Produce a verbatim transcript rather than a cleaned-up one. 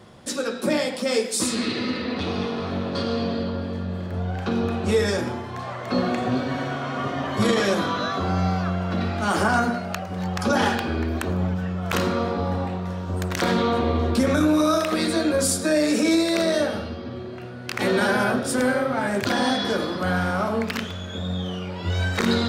For the pancakes. Yeah. Yeah. Uh-huh. Clap. Give me one reason to stay here, and I'll turn right back around.